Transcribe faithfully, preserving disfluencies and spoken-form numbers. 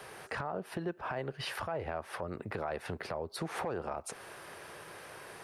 Karl Philipp Heinrich Freiherr von Greifenclau zu Vollrath.